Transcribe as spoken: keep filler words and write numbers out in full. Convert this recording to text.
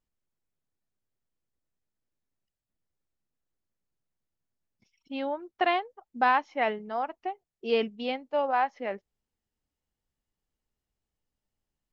Si un tren va hacia el norte y el viento va hacia el